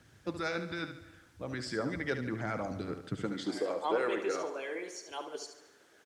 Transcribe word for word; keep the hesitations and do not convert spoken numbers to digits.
And did, let me see, I'm going to get a new hat on to, to finish this off. There we go. I'll make this hilarious, and I'm going to